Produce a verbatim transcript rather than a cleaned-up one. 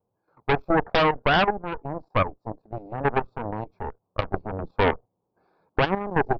which will throw valuable insights into the universal nature of the human soul. Diane has